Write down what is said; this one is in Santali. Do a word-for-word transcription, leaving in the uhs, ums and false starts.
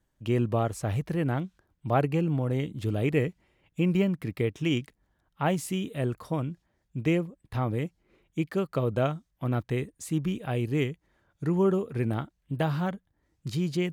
ᱜᱮᱞᱵᱟᱨ ᱥᱟᱹᱦᱤᱛ ᱨᱮᱱᱟᱜ ᱵᱟᱨᱜᱮᱞ ᱢᱚᱲᱮ ᱡᱩᱞᱟᱭᱨᱮ ᱤᱱᱰᱤᱭᱟᱱ ᱠᱨᱤᱠᱮᱴ ᱞᱤᱜᱽ (ᱟᱭ ᱥᱤ ᱮᱞ) ᱠᱷᱚᱱ ᱫᱮᱵᱽ ᱴᱷᱟᱣᱮ ᱤᱠᱟᱹ ᱠᱟᱣᱫᱟ, ᱚᱱᱟᱛᱮ ᱥᱤ ᱵᱤ ᱟᱭ ᱨᱮ ᱨᱩᱣᱟᱹᱲᱚᱜ ᱨᱮᱱᱟᱜ ᱰᱟᱦᱟᱨ ᱡᱷᱤᱡ ᱮ